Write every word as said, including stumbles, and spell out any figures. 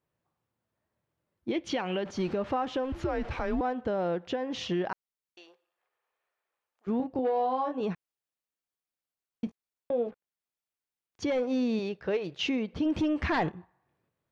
也讲了几个发生在台湾的真实案例。如果你建议可以去听听看。